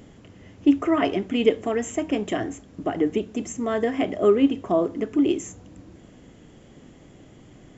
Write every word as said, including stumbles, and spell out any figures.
He cried and pleaded for a second chance, but the victim's mother had already called the police.